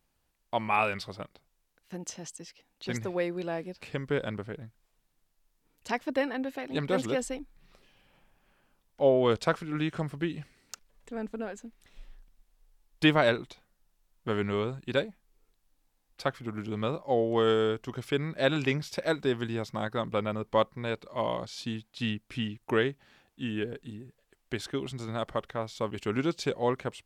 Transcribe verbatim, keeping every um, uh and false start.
Og meget interessant. Fantastisk. Just the way we like it. Kæmpe anbefaling. Tak for den anbefaling. Jamen, det den skal jeg se. Og uh, tak fordi du lige kom forbi. Det var en fornøjelse. Det var alt, hvad vi nåede i dag. Tak fordi du lyttede med. Og uh, du kan finde alle links til alt det, vi lige har snakket om, blandt andet botnet og C G P Grey i, uh, i beskrivelsen til den her podcast. Så hvis du har lyttet til All Caps